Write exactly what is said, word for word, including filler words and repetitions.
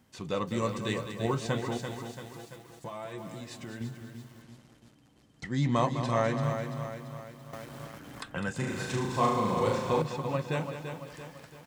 So that'll be on today at four Central, five Eastern, three Mountain Time, and I think it's two o'clock on the West Coast, something like that.